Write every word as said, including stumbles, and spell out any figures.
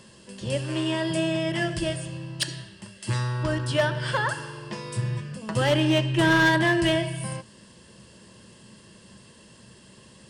Give me a little kiss, would you, huh? What are you gonna miss?